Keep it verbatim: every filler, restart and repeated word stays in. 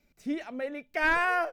ที่อเมริกา